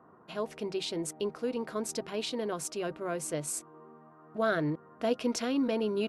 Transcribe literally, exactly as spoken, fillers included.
health conditions, including constipation and osteoporosis. one. They contain many